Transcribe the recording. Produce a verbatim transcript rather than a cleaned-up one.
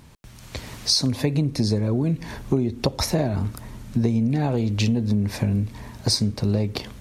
Ṣṣenf-agi n tezrawin ur yeṭṭuqqet ara, d ayen-a aɣ-yeǧǧen ad nefren asentel-agi.